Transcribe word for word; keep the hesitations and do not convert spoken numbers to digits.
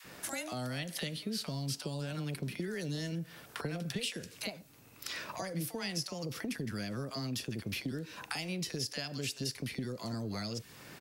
All right, thank you. So I'll install that on the computer and then print up a picture. Okay. All right, before I install the printer driver onto the computer, I need to establish this computer on our wireless